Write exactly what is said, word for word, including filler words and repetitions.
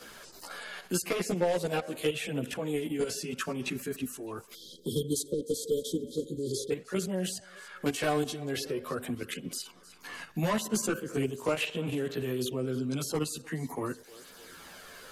This case involves an application of twenty-eight U S C twenty-two fifty-four, the habeas corpus statute applicable to state prisoners when challenging their state court convictions. More specifically, the question here today is whether the Minnesota Supreme Court